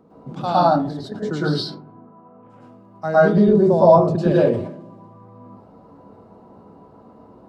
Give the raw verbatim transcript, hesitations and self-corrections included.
upon these pictures, I immediately thought of today.